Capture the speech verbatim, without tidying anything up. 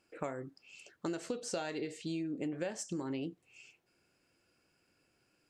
card. On the flip side, if you invest money